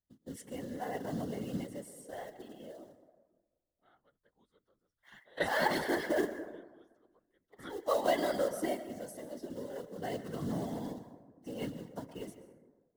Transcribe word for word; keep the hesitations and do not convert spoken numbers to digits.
Es que la verdad no le vi necesario. O bueno, no sé, quizás tenga su número por ahí, pero no tiene para qué